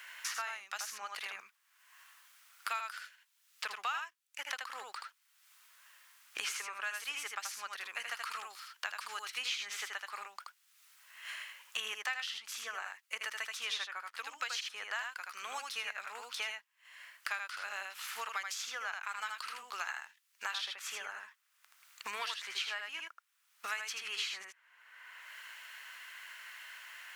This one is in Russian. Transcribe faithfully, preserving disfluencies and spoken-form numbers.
с вами посмотрим, как труба – это круг. Если мы в разрезе посмотрим, это круг. Так вот, вечность – это круг. И также тело – это такие же, как трубочки, да, как ноги, руки, как э, форма тела, она круглая, наше тело. Может ли человек войти в вечность?